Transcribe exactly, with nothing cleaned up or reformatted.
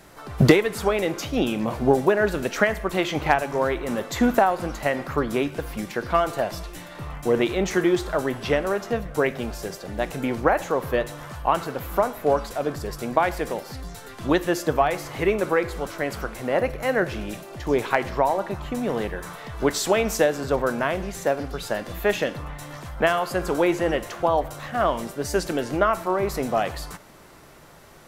David Swain and team were winners of the transportation category in the two thousand ten Create the Future contest, where they introduced a regenerative braking system that can be retrofit onto the front forks of existing bicycles. With this device, hitting the brakes will transfer kinetic energy to a hydraulic accumulator, which Swain says is over ninety-seven percent efficient. Now, since it weighs in at twelve pounds, the system is not for racing bikes.